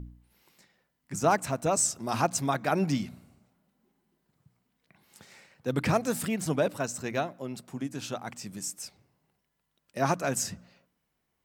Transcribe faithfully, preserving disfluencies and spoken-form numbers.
Gesagt hat das Mahatma Gandhi. Der bekannte Friedensnobelpreisträger und politische Aktivist. Er hat als